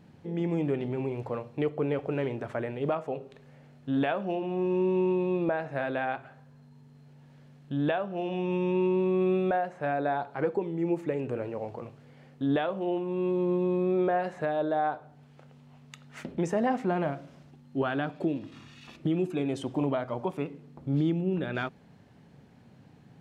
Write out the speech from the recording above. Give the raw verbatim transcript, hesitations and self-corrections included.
mimu ndo ni mimu inkono ni kunne kunna min dafalen iba fo lahum mathala lahum mathala abe ko mimu fla ndo na nyogon kono lahum mathala misala flana walakum mimu fla ne sukunu ba ka ko fe mimu nana